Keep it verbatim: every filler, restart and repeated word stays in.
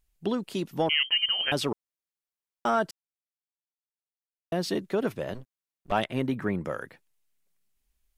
Blue keep vulnerable as a but as it could have been by Andy Greenberg.